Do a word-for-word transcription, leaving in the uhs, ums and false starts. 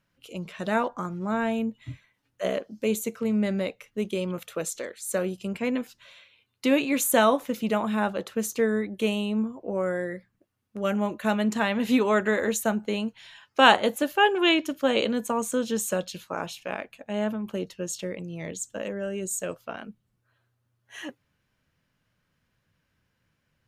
and cut out online that basically mimic the game of Twister. So you can kind of do it yourself if you don't have a Twister game, or one won't come in time if you order it or something. But it's a fun way to play, and it's also just such a flashback. I haven't played Twister in years, but it really is so fun.